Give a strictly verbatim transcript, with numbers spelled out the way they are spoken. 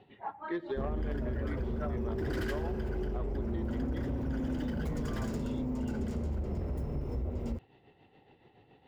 que sera même le but de ma maison à côté du but.